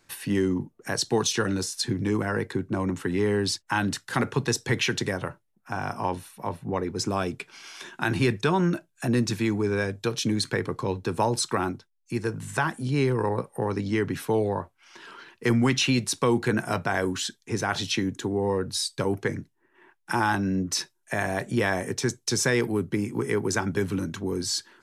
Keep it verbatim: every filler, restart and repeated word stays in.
few uh, sports journalists who knew Eric, who'd known him for years, and kind of put this picture together uh, of, of what he was like. And he had done an interview with a Dutch newspaper called De Volkskrant, either that year or, or the year before, in which he'd spoken about his attitude towards doping. And uh, yeah, to, to say it would be, it was ambivalent was